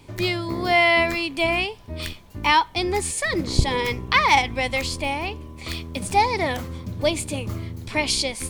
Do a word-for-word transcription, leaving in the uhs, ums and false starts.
February day, out in the sunshine I'd rather stay, instead of wasting precious